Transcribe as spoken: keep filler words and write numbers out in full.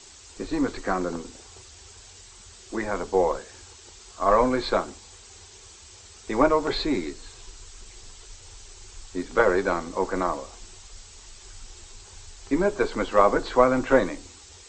You see, Mister Condon, we had a boy, our only son. He went overseas. He's buried on Okinawa. He met this Miss Roberts while in training.